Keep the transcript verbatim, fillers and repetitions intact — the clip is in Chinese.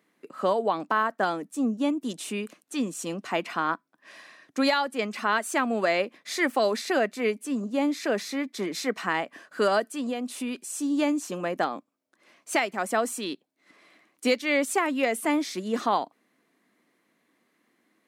和网吧等禁烟地区进行排查。主要检查项目为是否设置禁烟设施指示牌和禁烟区吸烟行为等。下一条消息，截至下月三十一号，